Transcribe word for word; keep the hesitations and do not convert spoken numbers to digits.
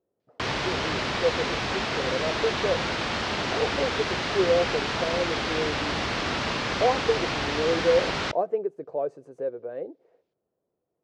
And I think that, I don't think that the Q S and time is really, I don't think it's really there. I think it's the closest it's ever been.